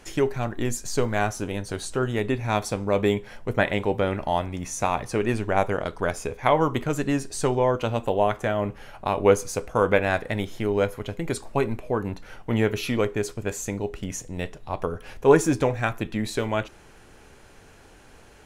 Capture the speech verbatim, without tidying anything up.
heel counter is so massive and so sturdy, I did have some rubbing with my ankle bone on the side, so it is rather aggressive. However, because it is so large, I thought the lockdown uh, was superb. I didn't have any heel lift, which I think is quite important when you have a shoe like this with a single piece knit upper. The laces don't have to do so much.